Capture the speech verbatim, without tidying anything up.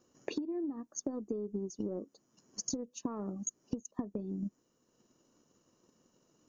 Peter Maxwell Davies wrote, Sir Charles, his Pavane.